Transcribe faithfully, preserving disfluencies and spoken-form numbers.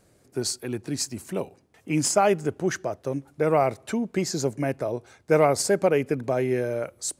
this electricity flow. Inside the push button, there are two pieces of metal that are separated by a